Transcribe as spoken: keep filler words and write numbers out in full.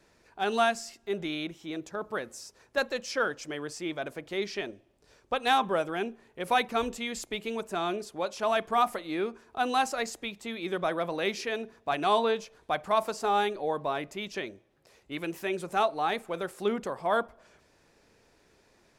unless indeed he interprets, that the church may receive edification. But now, brethren, if I come to you speaking with tongues, what shall I profit you, unless I speak to you either by revelation, by knowledge, by prophesying, or by teaching? Even things without life, whether flute or harp,